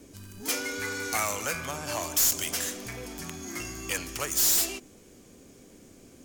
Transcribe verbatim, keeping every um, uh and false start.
I'll let my heart speak in place